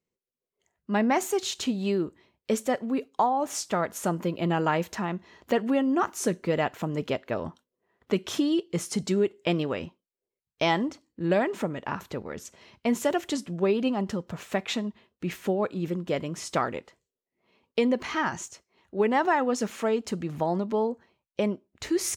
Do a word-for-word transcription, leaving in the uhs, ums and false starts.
My message to you is that we all start something in our lifetime that we're not so good at from the get-go. The key is to do it anyway and learn from it afterwards, instead of just waiting until perfection before even getting started. In the past, whenever I was afraid to be vulnerable and too scared